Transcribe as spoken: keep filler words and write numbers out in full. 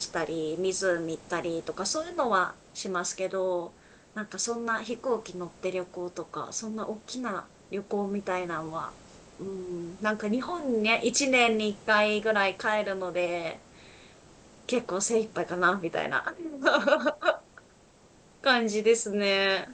したり湖行ったりとかそういうのはしますけど、なんかそんな飛行機乗って旅行とかそんな大きな旅行みたいなのは、うん、なんか日本にねいちねんにいっかいぐらい帰るので結構精一杯かなみたいな感じですね。